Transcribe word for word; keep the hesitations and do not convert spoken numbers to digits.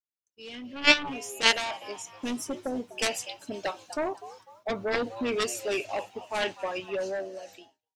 D'Andrea Musetta is principal guest conductor, a role previously occupied by Yoel Levi.